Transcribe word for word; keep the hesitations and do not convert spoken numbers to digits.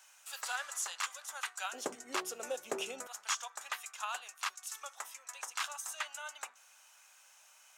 Für Diamond Sage, du wirkst mal so gar nicht geübt, sondern mehr wie ein Kind, was bei Stockpillen Fäkalien wühlt. Siehst mein Profil und denkst dir krass, ey, Anime.